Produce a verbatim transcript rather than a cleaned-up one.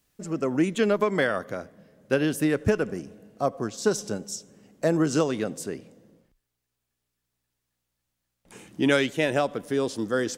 with a region of America that is the epitome of persistence and resiliency. You know, you can't help but feel some very